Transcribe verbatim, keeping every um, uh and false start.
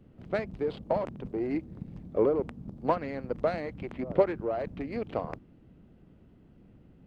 I think this ought to be a little money in the bank if you put it right to Utah.